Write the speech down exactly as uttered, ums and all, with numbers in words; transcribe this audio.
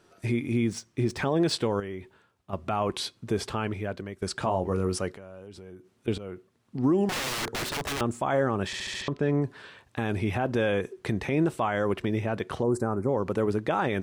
he, he's he's telling a story about this time he had to make this call where there was like a, there's a there's a room or something on fire on a sh- something, and he had to contain the fire, which means he had to close down a door. But there was a guy in